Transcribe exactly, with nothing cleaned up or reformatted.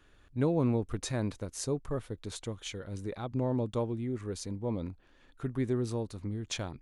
No one will pretend that so perfect a structure as the abnormal double uterus in woman could be the result of mere chance.